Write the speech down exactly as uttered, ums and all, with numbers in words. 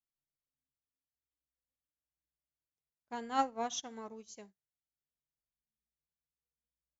канал ваша маруся